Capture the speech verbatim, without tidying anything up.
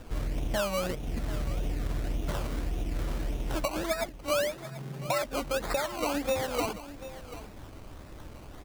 And for some reason,